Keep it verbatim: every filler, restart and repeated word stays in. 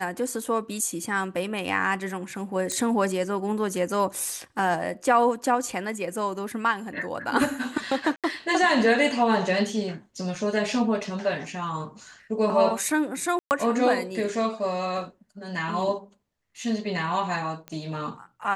呃，就是说，比起像北美啊这种生活生活节奏、工作节奏，呃，交交钱的节奏都是慢很多的。那像你觉得立陶宛整体怎么说，在生活成本上，如果和哦，生生活欧洲，成本你比如说和可能南嗯。欧，甚至比南欧还要低吗？